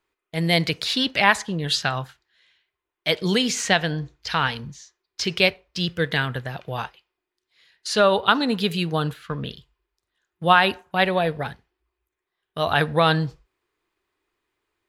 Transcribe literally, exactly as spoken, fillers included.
And then to keep asking yourself at least seven times to get deeper down to that why. So I'm going to give you one for me. Why, why do I run? Well, I run